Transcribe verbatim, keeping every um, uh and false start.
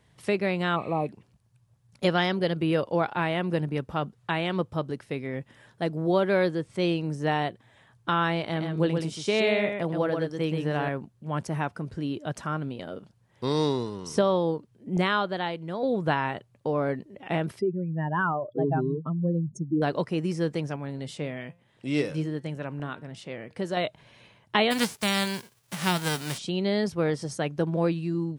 figuring out like if I am going to be a, or I am going to be a pub, I am a public figure. Like, what are the things that I am, am willing, willing to share, share and, and what, what are the things, things that, that I want to have complete autonomy of? Mm. So now that I know that, or I'm figuring that out, like mm-hmm. I'm, I'm willing to be like, okay, these are the things I'm willing to share. Yeah, these are the things that I'm not going to share, because I, I understand how the machine is, where it's just like the more you